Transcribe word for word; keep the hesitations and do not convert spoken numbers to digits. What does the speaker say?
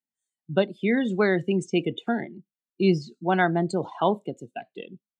But here's where things take a turn is when our mental health gets affected.